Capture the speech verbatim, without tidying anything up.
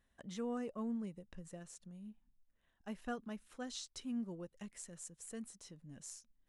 Joy only that possessed me. I felt my flesh tingle with excess of sensitiveness.